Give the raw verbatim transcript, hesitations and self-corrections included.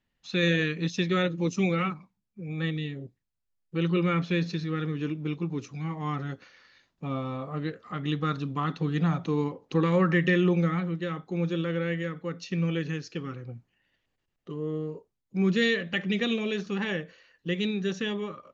से इस चीज के बारे में पूछूंगा। नहीं नहीं, बिल्कुल मैं आपसे इस चीज के बारे में बिल- बिल्कुल पूछूंगा। और अ, अग, अगली बार जब बात होगी ना तो थोड़ा और डिटेल लूंगा, क्योंकि आपको, मुझे लग रहा है कि आपको अच्छी नॉलेज है इसके बारे में। तो मुझे टेक्निकल नॉलेज तो है, लेकिन जैसे अब